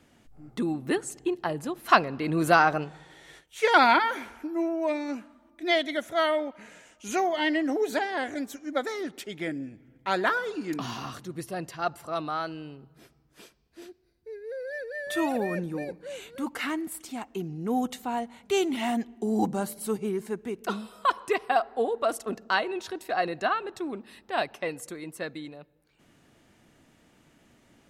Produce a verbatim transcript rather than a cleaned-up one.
Du wirst ihn also fangen, den Husaren. Tja, nur, gnädige Frau, so einen Husaren zu überwältigen, allein. Ach, du bist ein tapferer Mann. Tonio, du kannst ja im Notfall den Herrn Oberst zu Hilfe bitten. Oh, der Herr Oberst und einen Schritt für eine Dame tun, da kennst du ihn, Zerbine.